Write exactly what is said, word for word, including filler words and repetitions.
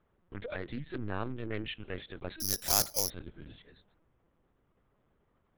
Und all dies im Namen der Menschenrechte, was in der Tat außergewöhnlich ist.